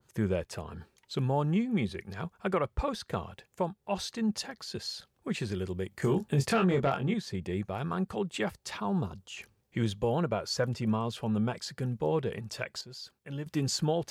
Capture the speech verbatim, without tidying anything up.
through their time. Some more new music now. I got a postcard from Austin, Texas, which is a little bit cool. And it's telling me about a new C D by a man called Jeff Talmadge. He was born about seventy miles from the Mexican border in Texas and lived in small